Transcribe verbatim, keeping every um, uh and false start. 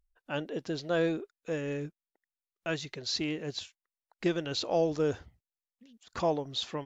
and it is now, uh, as you can see, it's given us all the columns from